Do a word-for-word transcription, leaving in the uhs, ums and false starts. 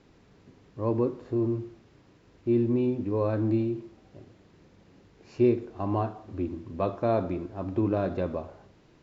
Robert Soon Hilmi Johandi Shaikh Ahmad Bin Bakar Bin Abdullah Jabbar